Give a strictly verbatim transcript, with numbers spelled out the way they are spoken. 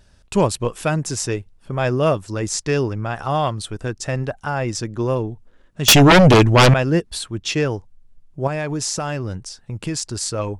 'Twas but fantasy, for my love lay still in my arms with her tender eyes aglow, and she wondered why my lips were chill, why I was silent and kissed her so.